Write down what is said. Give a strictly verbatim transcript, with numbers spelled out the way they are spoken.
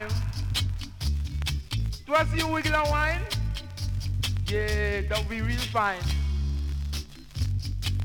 Do I see you wiggle and wine? Yeah, that would be real fine.